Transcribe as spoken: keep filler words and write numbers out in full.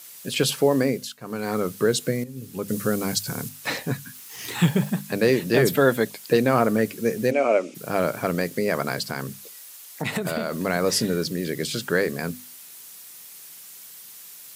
It's just four mates coming out of Brisbane looking for a nice time. And they, dude, that's perfect. They know how to make. They, they know how to, how to how to make me have a nice time. Uh, when I listen to this music, it's just great, man.